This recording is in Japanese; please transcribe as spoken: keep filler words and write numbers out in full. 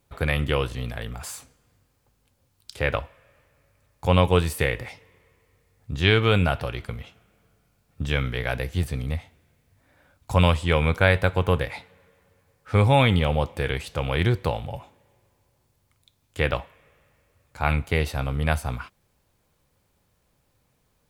学年行事になります。けど、このご時世で十分な取り組み、準備ができずにね、この日を迎えたことで不本意に思っている人もいると思う。けど、関係者の皆様、